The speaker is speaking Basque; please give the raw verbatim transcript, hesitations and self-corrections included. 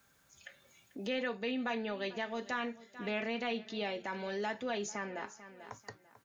Gero behin baino gehiagotan berreraikia eta moldatua izan da.